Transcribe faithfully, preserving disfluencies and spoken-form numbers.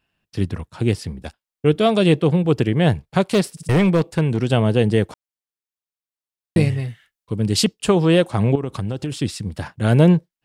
드리도록 하겠습니다. 그리고 또 한 가지 또 홍보 드리면 팟캐스트 진행 버튼 누르자마자 이제 네네. 그러면 이제 십 초 후에 광고를 건너뛸 수 있습니다. 라는